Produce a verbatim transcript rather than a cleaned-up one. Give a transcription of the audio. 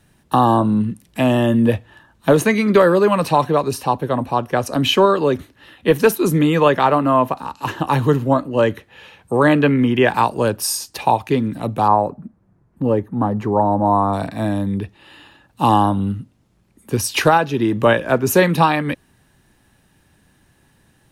Um, and I was thinking, do I really want to talk about this topic on a podcast? I'm sure, like, if this was me, like, I don't know if I, I would want, like, random media outlets talking about, like, my drama and um, this tragedy. But at the same time,